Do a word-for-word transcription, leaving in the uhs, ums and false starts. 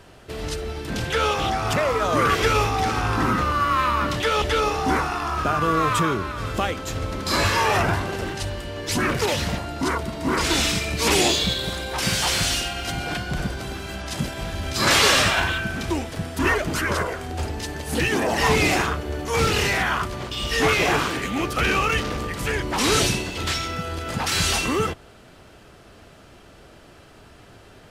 Battle two. Fight.